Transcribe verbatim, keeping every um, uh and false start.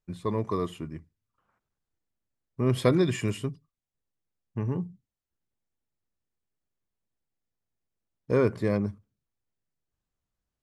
Sana o kadar söyleyeyim. Hı, sen ne düşünüyorsun? Hı hı. Evet yani.